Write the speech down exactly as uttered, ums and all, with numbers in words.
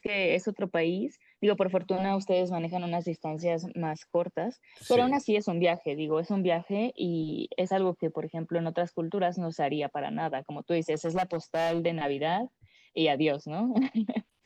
que es otro país. Digo, por fortuna ustedes manejan unas distancias más cortas, pero sí. aún así es un viaje, digo, es un viaje y es algo que, por ejemplo, en otras culturas no se haría para nada. Como tú dices, es la postal de Navidad y adiós, ¿no?